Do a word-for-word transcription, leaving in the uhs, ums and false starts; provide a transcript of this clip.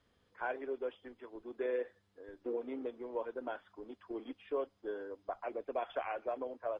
طرحی رو داشتیم که حدود دو و نیم میلیون واحد مسکونی تولید شد، البته بخش اعظم اون توسط